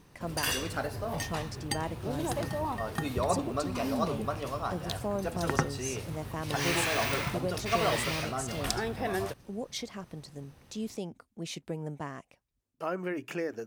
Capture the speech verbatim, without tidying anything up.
Come back. 여기 잘했어. I'm trying to de-radicalize them. 어, 그 영화도 못 맞는 게 아니야. 영화도 못 맞는 영화가 아니야. 복잡해서 그렇지. 한국에 나오는 엄청 생각보다 엄청 잘 맞는 영화. What should happen to them? Do you think we should bring them back? I'm very clear that